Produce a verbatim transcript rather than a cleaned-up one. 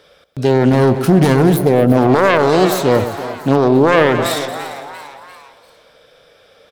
There are no kudos, there are no laurels, uh, no awards.